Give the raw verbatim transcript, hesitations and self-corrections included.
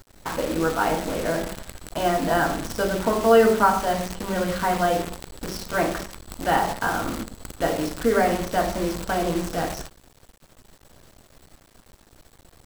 that you revise later. And um, so the portfolio process can really highlight the strengths that um, that these pre-writing steps and these planning steps